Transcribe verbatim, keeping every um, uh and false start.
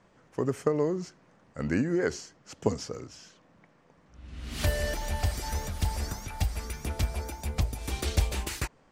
for the fellows and the U S sponsors.